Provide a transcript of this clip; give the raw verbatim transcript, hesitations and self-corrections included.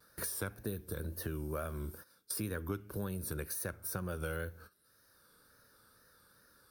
accept it and to um, see their good points and accept some of their